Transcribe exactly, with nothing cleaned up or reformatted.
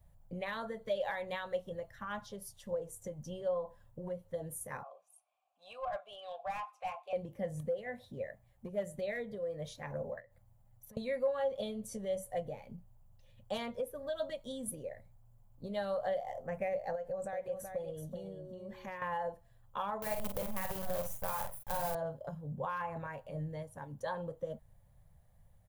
now that they are now making the conscious choice to deal with themselves, you are being wrapped back in because they're here, because they're doing the shadow work. So you're going into this again. And it's a little bit easier. You know, uh, like I like I was already explaining, you, you have already been having those thoughts of, oh, why am I in this? I'm done with it.